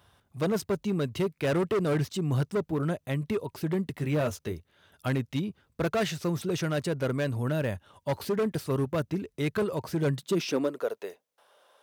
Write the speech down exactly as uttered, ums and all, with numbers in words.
वनस्पतीमध्ये कॅरोटेनॉइड्सची महत्त्वपूर्ण अँटीऑक्सिडंट क्रिया असते आणि ती प्रकाशसंश्लेषणाच्या दरम्यान होणाऱ्या ऑक्सिडंट स्वरूपातील एकल ऑक्सिडंटचे शमन करते.